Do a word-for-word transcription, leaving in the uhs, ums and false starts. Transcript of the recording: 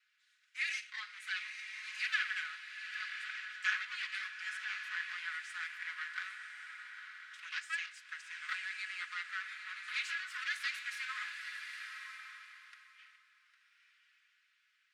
Ish on the family. You never know. I really don't discount family or side for your birthday. twenty-six percent off. You're giving a birthday notification? twenty-six percent off.